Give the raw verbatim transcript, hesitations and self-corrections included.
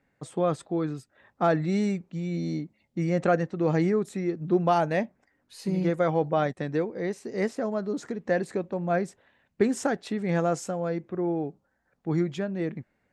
as suas coisas ali e, e entrar dentro do rio, se, do mar, né? Que ninguém Sim. vai roubar, entendeu? Esse, esse é um dos critérios que eu tô mais pensativo em relação aí pro, pro Rio de Janeiro.